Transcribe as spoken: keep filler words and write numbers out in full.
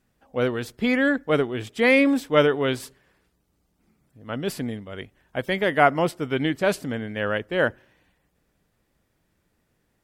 Whether it was Peter, whether it was James, whether it was, am I missing anybody? I think I got most of the New Testament in there right there.